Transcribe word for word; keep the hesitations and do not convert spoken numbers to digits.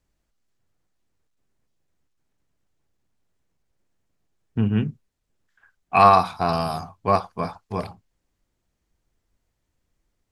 हम्म। आहा। वाह वाह वाह।